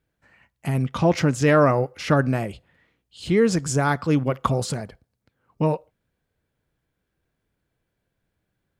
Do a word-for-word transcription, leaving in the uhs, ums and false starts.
and Culture Zero Chardonnay. Here's exactly what Cole said. Well,